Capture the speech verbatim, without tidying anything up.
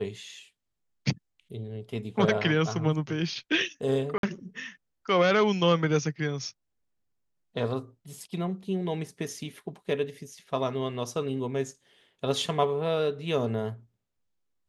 peixe. E não entendi qual Uma era a criança a humano razão. peixe. É, Qual era o nome dessa criança? ela disse que não tinha um nome específico porque era difícil de falar na nossa língua, mas ela se chamava Diana.